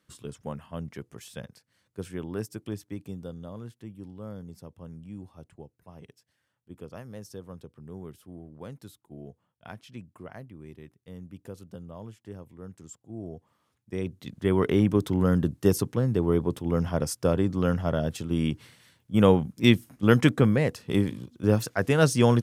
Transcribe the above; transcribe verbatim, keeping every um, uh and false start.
list one hundred percent. Because realistically speaking, the knowledge that you learn is upon you how to apply it. Because I met several entrepreneurs who went to school, actually graduated, and because of the knowledge they have learned through school, they they were able to learn the discipline. They were able to learn how to study, learn how to actually, you know, if learn to commit. If I think that's the only